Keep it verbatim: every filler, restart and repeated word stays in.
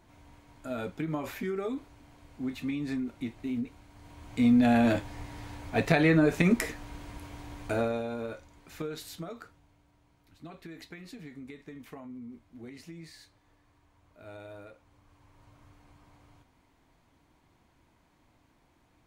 uh, prima furo, which means in in in uh, Italian, I think, uh, first smoke. It's not too expensive. You can get them from Wesley's. Uh,